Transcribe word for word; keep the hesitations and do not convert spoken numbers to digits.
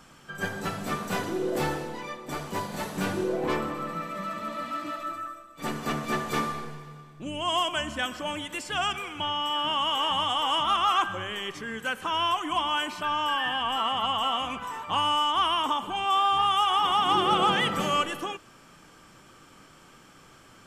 我们像双翼的神马，飞驰在草原上。啊，怀这里从